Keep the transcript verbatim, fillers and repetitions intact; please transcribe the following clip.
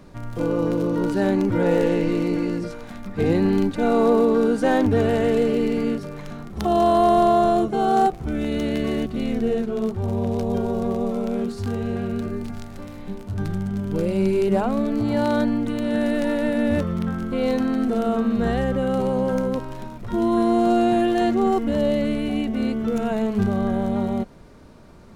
Bulls and grays, pintos and bays, all the pretty little horses. Way down yonder in the meadow, poor little baby crying, Mom.